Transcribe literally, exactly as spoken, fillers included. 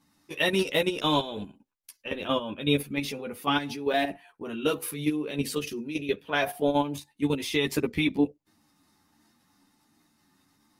Any any um any um any information where to find you at, where to look for you, any social media platforms you want to share to the people?